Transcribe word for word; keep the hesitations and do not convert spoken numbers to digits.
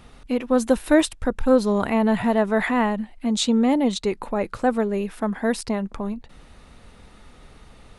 It was the first proposal Anna had ever had, and she managed it quite cleverly from her standpoint.